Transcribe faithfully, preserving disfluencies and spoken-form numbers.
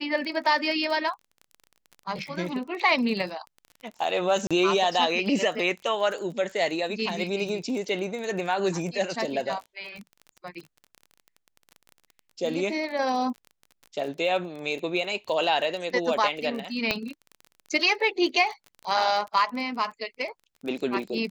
जल्दी बता दिया ये वाला, आपको तो बिल्कुल टाइम नहीं लगा। अरे बस यही आप याद अच्छा आ गया कि खेले वैसे। सफेद तो और ऊपर से हरी, अभी जी, जी, जी, खाने-पीने की जी। चीज़ें चली थी, मेरा दिमाग उसी की काफ़ी तरफ अच्छा चल रहा खेला था। आपने, सॉरी। चलिए चलिए फिर अ चलते हैं अब, मेरे को भी है ना एक कॉल आ रहा है, तो मेरे को इसपे वो तो अटेंड बातें करना है। होती रहेंगी। चलिए फिर ठीक है, अ, हाँ। बाद में बात करते हैं, बिल्कुल, बिल्कुल। बाकी